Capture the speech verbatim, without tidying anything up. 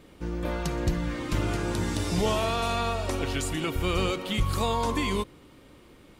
Moi, je suis le feu qui grandit.